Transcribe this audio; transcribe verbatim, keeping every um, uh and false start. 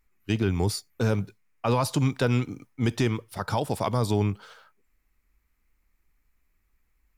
regeln muss. Ähm, also hast du dann mit dem Verkauf auf Amazon